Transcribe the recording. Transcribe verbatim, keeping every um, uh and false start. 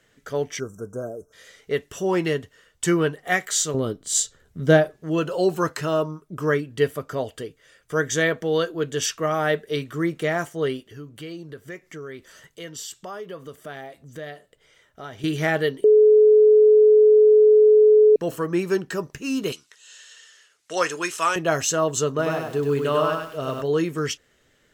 culture of the day. It pointed to an excellence that would overcome great difficulty. For example, it would describe a Greek athlete who gained a victory in spite of the fact that uh, he had an from even competing. Boy, do we find ourselves in that, right, do, do we, we not, uh, believers?